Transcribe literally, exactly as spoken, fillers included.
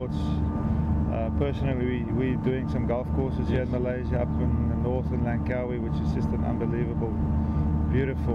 Uh, personally, we, we're doing some golf courses here in Malaysia, up in the north in Langkawi, which is just an unbelievable, beautiful